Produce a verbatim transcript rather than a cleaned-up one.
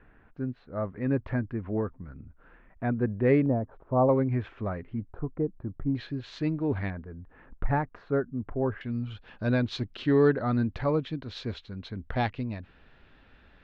of inattentive workmen, and the day next following his flight he took it to pieces single-handed, packed certain portions, and then secured unintelligent assistance in packing and